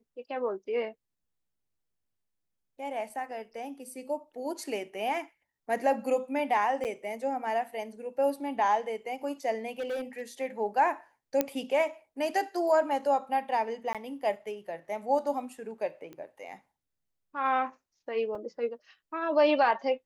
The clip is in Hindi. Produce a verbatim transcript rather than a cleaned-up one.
ये क्या बोलती है? यार ऐसा करते हैं, किसी को पूछ लेते हैं, मतलब ग्रुप में डाल देते हैं, जो हमारा फ्रेंड्स ग्रुप है उसमें डाल देते हैं, कोई चलने के लिए इंटरेस्टेड होगा तो ठीक है, नहीं तो तू और मैं तो अपना ट्रैवल प्लानिंग करते ही करते हैं, वो तो हम शुरू करते ही करते हैं। हाँ, सही बोली, सही बोली। हाँ, वही बात है।